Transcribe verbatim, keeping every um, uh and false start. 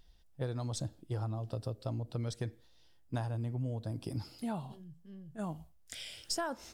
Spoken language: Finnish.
erinomaisen ihanalta, tota, mutta myöskin nähdä niin kuin muutenkin. Joo, mm-hmm. Joo. Sä oot